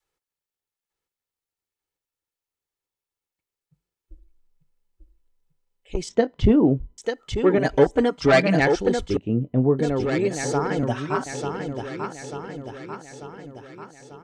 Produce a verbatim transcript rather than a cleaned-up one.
Okay, step two. Step two. We're going to open up Dragon Naturally Speaking, and we're going to reassign the hot sign, the hot sign, the hot sign, the hot sign.